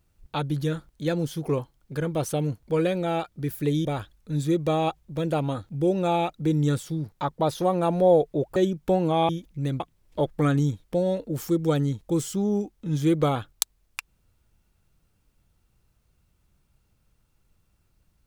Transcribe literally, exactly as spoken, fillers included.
Abidjan, yamu sukro, Grand Bassam, Bolenga Befleiba, Nzweba Bandama, Bonga Beniansou, Akpaswanga mo Okei Ponga Nemba, Oklani, Pon Ufwebwani, Kosu Nzweba.